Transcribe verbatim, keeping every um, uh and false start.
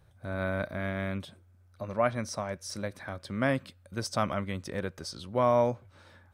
Uh, and on the right hand side, select how to make. This time I'm going to edit this as well.